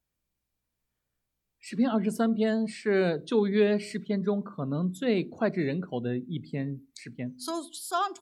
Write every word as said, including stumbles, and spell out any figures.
诗篇二十三篇是旧约诗篇中可能最脍炙人口的一篇诗篇。So Psalm